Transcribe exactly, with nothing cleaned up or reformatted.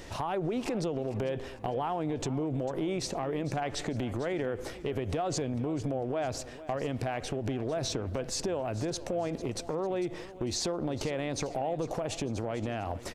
High weakens a little bit, allowing it to move more east. Our impacts could be greater. If it doesn't, moves more west, our impacts will be lesser. But still, at this point, it's early. We certainly can't answer all the questions right now.